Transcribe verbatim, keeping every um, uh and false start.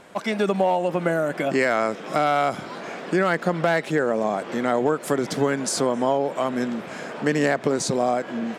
Walk into the Mall of America. Yeah. Uh, you know, I come back here a lot. You know, I work for the Twins, so I'm all, I'm in Minneapolis a lot. And